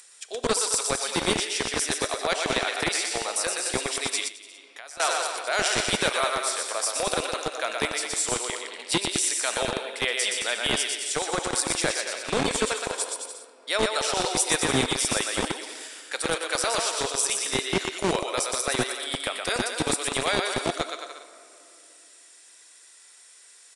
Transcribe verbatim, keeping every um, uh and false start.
Образ заплатили меньше, чем если бы оплачивали актрисе полноценный съемочный день. Казалось бы, даже Вида радуется, просмотр на таком контенте высокий, деньги сэкономлены, креатив на месте, все вроде бы замечательно, но не все так просто. Я вот нашел исследование Нильсона Ю, которое показало, что зрители легко распознают и контент, и воспринимают его как